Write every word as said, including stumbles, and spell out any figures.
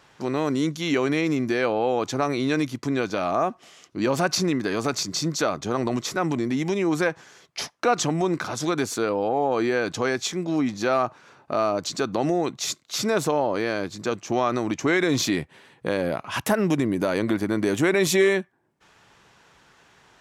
분은 인기 연예인인데요. 저랑 인연이 깊은 여자 여사친입니다. 여사친 진짜 저랑 너무 친한 분인데 이분이 요새 축가 전문 가수가 됐어요. 예, 저의 친구이자 아, 진짜 너무 치, 친해서 예, 진짜 좋아하는 우리 조혜련 씨, 예, 핫한 분입니다. 연결되는데요. 조혜련 씨.